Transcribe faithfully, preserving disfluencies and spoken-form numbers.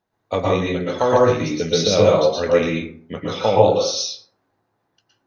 of the McCarthys themselves are the McAuliffes.